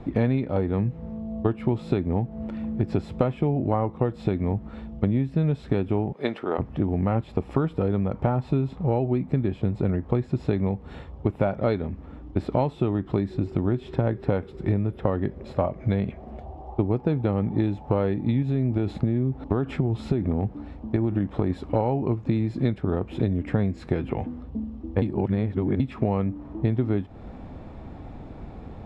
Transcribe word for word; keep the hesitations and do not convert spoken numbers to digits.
Any item virtual signal. It's a special wildcard signal. When used in a schedule interrupt, it will match the first item that passes all wait conditions and replace the signal with that item. This also replaces the rich tag text in the target stop name. So what they've done is by using this new virtual signal, it would replace all of these interrupts in your train schedule. Each one individual.